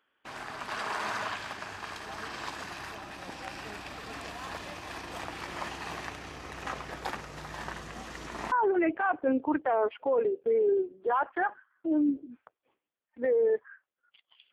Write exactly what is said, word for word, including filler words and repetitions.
Am alunecat în curtea școlii pe gheață, de